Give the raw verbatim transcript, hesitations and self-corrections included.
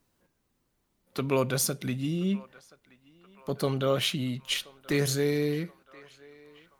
to bylo deset lidí, potom další čtyři